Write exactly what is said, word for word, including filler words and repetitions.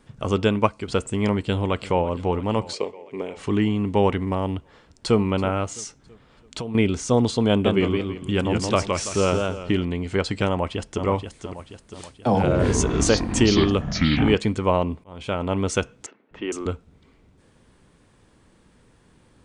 Alltså den backuppsättningen, om vi kan hålla kvar Borgman också. Med Folin, Borgman, Tummenäs, Tom Nilsson som jag ändå, ändå vill, vill ge någon slags, slags uh, hyllning. För jag tycker han har varit jättebra. jättebra, jättebra, jättebra. Uh, s- sett till, jag vet ju inte vad han, han tjänar, men sett till